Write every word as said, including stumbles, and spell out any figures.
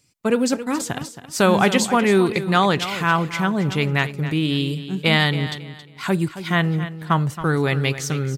But it was a process. So I just want to acknowledge how challenging that can be and how you can come through and make some